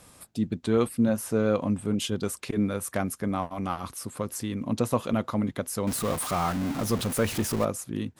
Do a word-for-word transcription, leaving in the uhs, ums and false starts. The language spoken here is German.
die Bedürfnisse und Wünsche des Kindes ganz genau nachzuvollziehen und das auch in der Kommunikation zu erfragen. Also tatsächlich sowas wie,